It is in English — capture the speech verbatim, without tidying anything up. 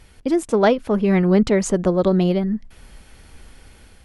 "It is delightful here in winter," said the little maiden.